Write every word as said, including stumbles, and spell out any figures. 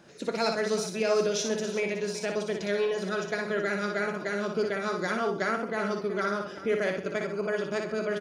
Supercalifragilisticexpialidocious, establishment, Tarianism, Hunch, Groundhog, Groundhog, Groundhog, Groundhog, Groundhog, Groundhog, Groundhog, Groundhog, Groundhog, Groundhog, Peter Pan, put the peck of the bears, a peck of the bears.